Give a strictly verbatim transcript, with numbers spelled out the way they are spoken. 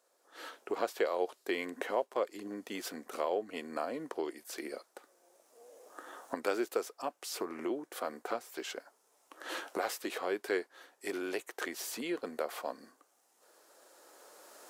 Du hast ja auch den Körper in diesen Traum hinein projiziert. Und das ist das absolut Fantastische. Lass dich heute elektrisieren davon.